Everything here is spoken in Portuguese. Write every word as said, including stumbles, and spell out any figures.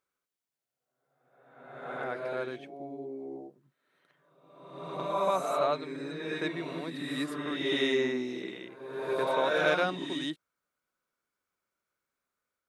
Ah, cara, tipo, ano passado mesmo teve muito disso, porque o pessoal tá era no político.